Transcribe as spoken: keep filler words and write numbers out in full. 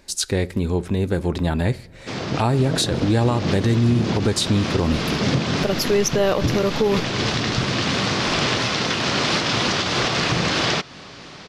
městské knihovny ve Vodňanech a jak se ujala vedení obecní kroniky. Pracuji zde od roku